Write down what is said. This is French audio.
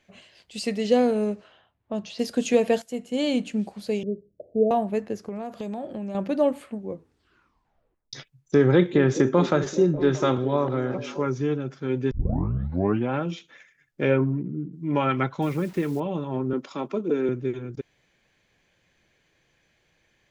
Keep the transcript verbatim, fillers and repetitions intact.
Tu sais déjà, heu, enfin, tu sais ce que tu vas faire cet été et tu me conseillerais quoi, en fait? Parce que là, vraiment, on est un peu dans le flou, quoi. C'est vrai que c'est pas facile de savoir, heu, choisir notre destination de voyage. Hem, ma ma conjointe et moi, on on ne prend pas de de de